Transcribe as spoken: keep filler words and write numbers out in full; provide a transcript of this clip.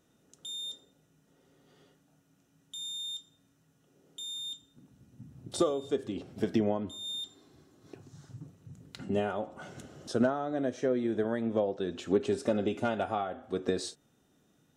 So fifty, fifty-one. Now, so now I'm going to show you the ring voltage, which is going to be kind of hard with this